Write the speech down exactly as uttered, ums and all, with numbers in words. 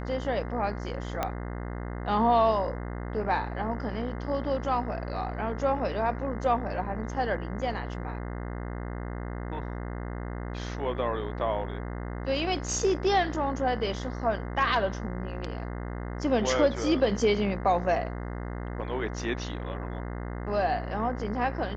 这事儿也不好解释，然后对吧？然后肯定是偷偷撞毁了，然后撞毁了还不如撞毁了还能拆点零件拿去卖。嗯，说倒是有道理。对，因为气垫撞出来得是很大的冲击力，基本车基本接近于报废，可能都给解体了是吗？对，然后警察可能